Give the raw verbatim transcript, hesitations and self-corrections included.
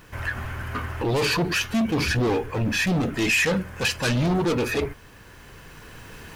La substitució en si mateixa està lliure d'efecte.